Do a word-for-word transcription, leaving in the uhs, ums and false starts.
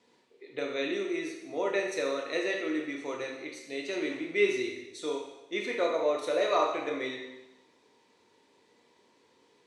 the value is more than seven, as I told you before, then its nature will be basic. So if we talk about saliva after the meal,